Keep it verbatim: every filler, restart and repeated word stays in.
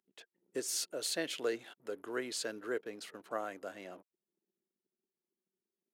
It's essentially the grease and drippings from frying the ham.